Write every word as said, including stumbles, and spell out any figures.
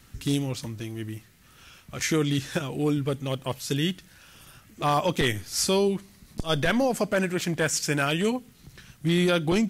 scheme or something, maybe uh, surely uh, old but not obsolete. Uh, okay, so a demo of a penetration test scenario. We are going